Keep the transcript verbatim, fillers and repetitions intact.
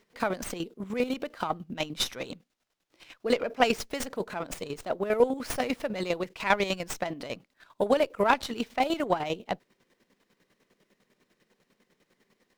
currency really become mainstream? Will it replace physical currencies that we're all so familiar with carrying and spending? Or will it gradually fade away and